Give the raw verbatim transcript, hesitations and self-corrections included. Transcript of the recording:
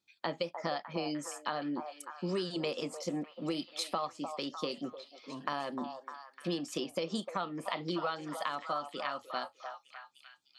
a vicar whose um, remit is to reach Farsi-speaking um, community. So he comes and he runs our Farsi Alpha.